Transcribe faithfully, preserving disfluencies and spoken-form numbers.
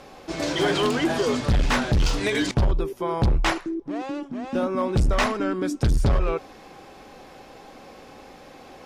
You guys want a refill? Niggas hold the phone. The Lonely Stoner, Mister Solo.